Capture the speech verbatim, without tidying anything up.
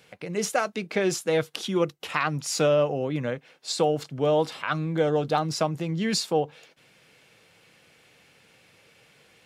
And is that because they have cured cancer or, you know, solved world hunger or done something useful?